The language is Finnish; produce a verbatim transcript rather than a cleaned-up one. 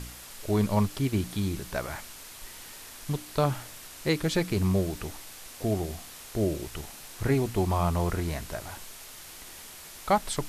kuin on kivi kiiltävä. Mutta eikö sekin muutu, kulu, puutu, riutumaan on rientävä. Katso